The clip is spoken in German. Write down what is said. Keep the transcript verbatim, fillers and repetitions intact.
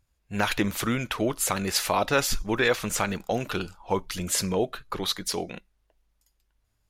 Nach dem frühen Tod seines Vaters wurde er von seinem Onkel, Häuptling Smoke, großgezogen.